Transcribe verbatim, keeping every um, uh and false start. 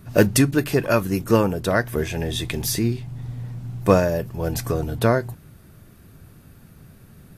a duplicate of the glow-in-the-dark version, as you can see, but one's glow-in-the-dark,